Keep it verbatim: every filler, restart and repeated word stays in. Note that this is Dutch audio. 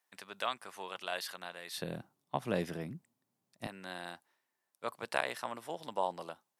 En te bedanken voor het luisteren naar deze aflevering. En uh, welke partijen gaan we de volgende behandelen?